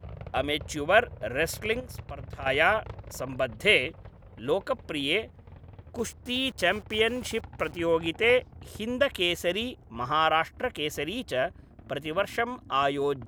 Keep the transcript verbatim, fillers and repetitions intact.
अमेच्युवर् रेस्लिङ्ग् स्पर्धाया सम्बद्धे लोकप्रिये कुश्तीचैम्पियन्शिप्प्रतियोगिते हिन्दकेसरी महाराष्ट्रकेसरी च प्रतिवर्षम् आयोज्यते।